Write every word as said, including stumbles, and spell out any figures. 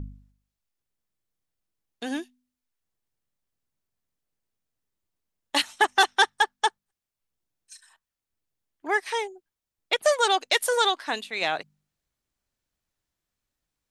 Mhm. We're kind it's a little it's a little country out